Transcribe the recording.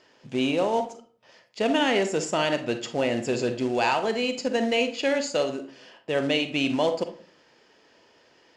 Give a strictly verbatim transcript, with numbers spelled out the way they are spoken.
Build. Gemini is the sign of the twins. There's a duality to the nature, so there may be multiple